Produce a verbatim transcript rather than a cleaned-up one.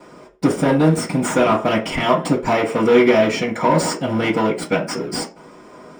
Defendants can set up an account to pay for litigation costs and legal expenses.